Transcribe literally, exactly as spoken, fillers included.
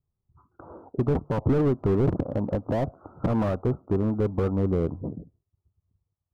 It is popular with tourists and attracts some artists during the Bernalillo.